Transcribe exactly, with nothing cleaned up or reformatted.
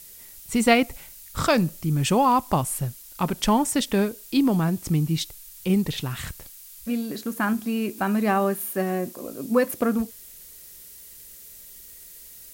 Sie sagt, könnte man schon anpassen, aber die Chancen stehen im Moment zumindest eher schlecht. Weil schlussendlich, wenn wir ja auch ein äh, gutes Produkt